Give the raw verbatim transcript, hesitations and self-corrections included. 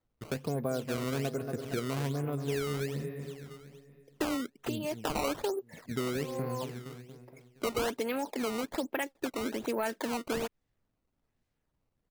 Es como para tener una percepción más o menos de... Sí, eso, eso. De eso. Pero tenemos como mucho práctico, entonces igual como que...